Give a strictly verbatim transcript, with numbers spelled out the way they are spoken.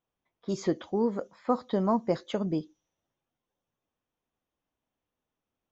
qui se trouve fortement perturbé.